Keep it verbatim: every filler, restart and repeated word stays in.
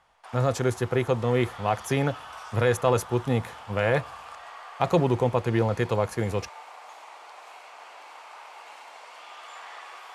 Naznačili ste príchod nových vakcín, v hre je stále Sputnik V. Ako budú kompatibilné tieto vakcíny s očkovaním?